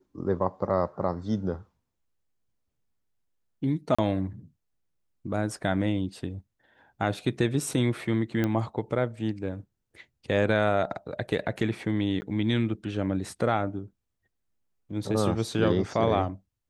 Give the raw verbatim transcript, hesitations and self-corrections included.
levar para para a vida? Então, basicamente, acho que teve sim um filme que me marcou pra vida, que era aque- aquele filme O Menino do Pijama Listrado. Não sei se Ah, você já ouviu sei, sei. falar.